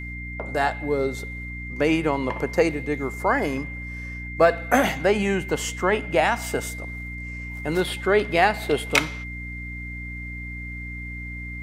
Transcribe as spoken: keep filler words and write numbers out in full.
that was made on the potato digger frame, but they used a straight gas system. And this straight gas system